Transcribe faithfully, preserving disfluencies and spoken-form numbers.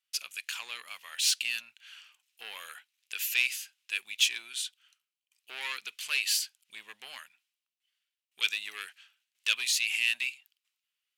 of the color of our skin, or the faith that we choose, or the place we were born. Whether you were W C Handy,